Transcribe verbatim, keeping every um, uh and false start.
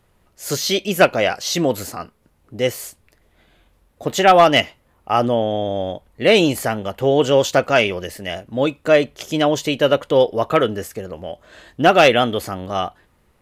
寿司居酒屋下津さんです。こちらはね、あのー、レインさんが登場した回をですね、もう一回聞き直していただくとわかるんですけれども、永井ランドさんが